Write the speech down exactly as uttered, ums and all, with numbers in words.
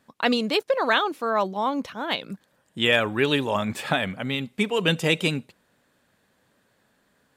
I mean, they've been around for a long time. Yeah, really long time. I mean, people have been taking